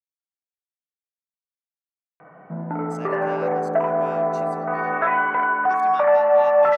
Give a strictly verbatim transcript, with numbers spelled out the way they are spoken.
سریع‌تر از کاربر چیزی بیاریم. گفتیم اول باید